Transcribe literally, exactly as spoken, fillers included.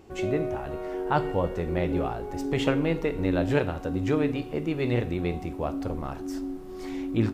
occidentali a quote medio-alte, specialmente nella giornata di giovedì e di venerdì ventiquattro marzo. Il